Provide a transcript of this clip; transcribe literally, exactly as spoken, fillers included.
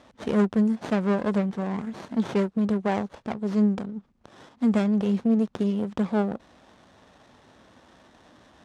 She opened several other drawers, and showed me the wealth that was in them, and then gave me the key of the whole.